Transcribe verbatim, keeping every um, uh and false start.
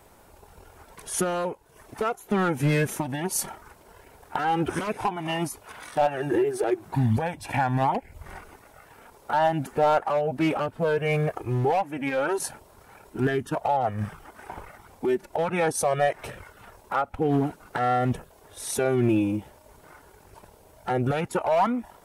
So that's the review for this, and my comment is that it is a great camera, and that I'll be uploading more videos later on with Audiosonic, Apple and Sony. And later on,